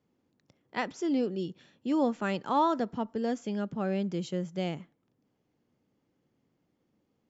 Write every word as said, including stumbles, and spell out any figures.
absolutely you will find all the popular Singaporean dishes there